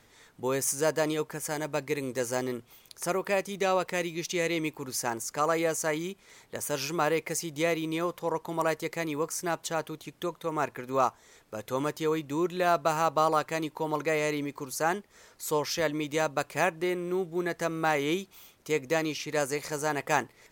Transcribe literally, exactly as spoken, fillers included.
بۆیە سزادانی ئەو کەسانە بە گرنگ دەزانن. سەرۆکایەتی داواکاری گشتی هەرێمی کوردستان سکاڵای یاسایی لەسەر ژمارەیە کەسی دیاری نییە و تۆڕە کۆمەڵایەتیەکانی وەک سناپچات و تیکتۆک تۆمار کردووە بە تۆمەتیەوەی دوور لە بەها باڵاکانی کۆمەلگای هەرێمی کوردستان سۆشیال میدیا بەکاردێن و بوونەتە مایەی تێکدانی شیرازەی خەزانەکان